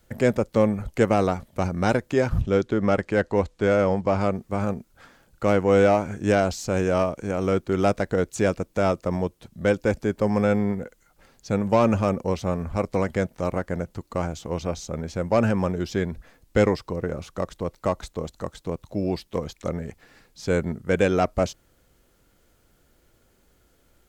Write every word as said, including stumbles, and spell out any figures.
Kentät on keväällä vähän märkiä, löytyy märkiä kohtia ja on vähän, vähän kaivoja jäässä ja, ja löytyy lätäköitä sieltä täältä, mutta meillä tehtiin tuommoinen sen vanhan osan, Hartolan kenttä on rakennettu kahdessa osassa, niin sen vanhemman ysin peruskorjaus kaksituhattakaksitoista kaksituhattakuusitoista, niin sen veden läpäisy